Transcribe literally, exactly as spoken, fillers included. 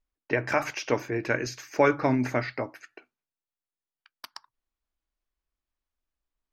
Der Kraftstofffilter ist vollkommen verstopft.